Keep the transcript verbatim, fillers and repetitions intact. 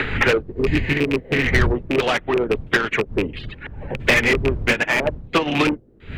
because everything in the team here, we feel like we're at a spiritual feast. And it has been absolute